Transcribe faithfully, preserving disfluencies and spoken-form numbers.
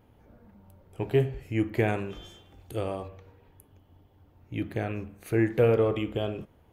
Okay, you can uh, you can filter, or you can